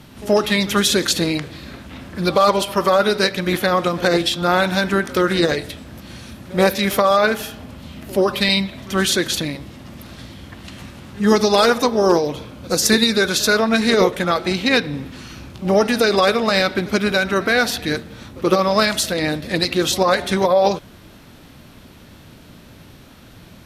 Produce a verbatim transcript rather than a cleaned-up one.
fourteen through sixteen, in the Bibles provided that can be found on page nine thirty-eight. Matthew five, fourteen through sixteen. You are the light of the world. A city that is set on a hill cannot be hidden, nor do they light a lamp and put it under a basket, but on a lampstand, and it gives light to all